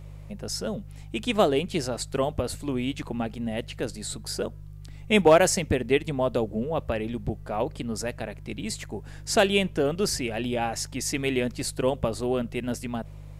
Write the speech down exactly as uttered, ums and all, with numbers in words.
equivalentes às trompas fluídico-magnéticas de sucção, embora sem perder de modo algum o aparelho bucal que nos é característico, salientando-se, aliás, que semelhantes trompas ou antenas de